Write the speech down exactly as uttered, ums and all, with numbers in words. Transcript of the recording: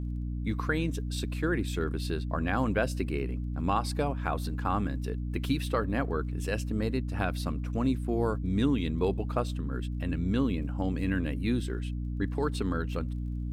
Ukraine's security services are now investigating, and Moscow hasn't commented. The Kyivstar network is estimated to have some twenty-four million mobile customers and a million home internet users. Reports emerged on